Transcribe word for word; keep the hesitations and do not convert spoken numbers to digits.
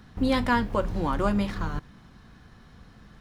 มีอาการปวดหัวด้วยไหมคะ